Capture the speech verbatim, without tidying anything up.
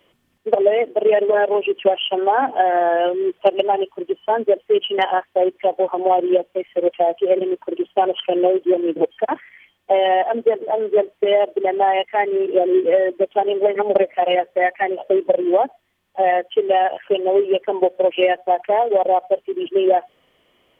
بله بریاروا روزی چوارشنبه پارلمانی کردستان جلسه‌ای ناخواسته که با همواریت سروتاتی علمی کردستان شکننده دیمی بوده. أمجل أمجل سير بلما كان يعني بتوانين وين هم ركاريات كان يخوي بريوة كلا خلنوية كم ببروجيات ذاك ورابطة بيجنية